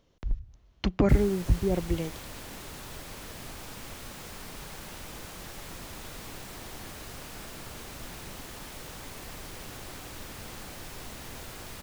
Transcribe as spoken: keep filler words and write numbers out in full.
тупорылый сбер блядь